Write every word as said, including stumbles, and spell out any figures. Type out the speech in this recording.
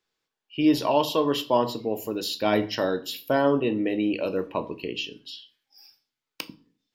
He is also responsible for the sky charts found in many other publications.